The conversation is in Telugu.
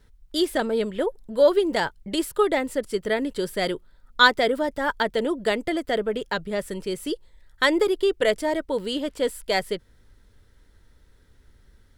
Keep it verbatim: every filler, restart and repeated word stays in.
ఈ సమయంలో, గోవిందా డిస్కో డాన్సర్ చిత్రాన్ని చూశారు, ఆ తరువాత అతను గంటల తరబడి అభ్యాసం చేసి, అందరికి ప్రచారపు విహెచ్ఎస్ క్యాసెట్.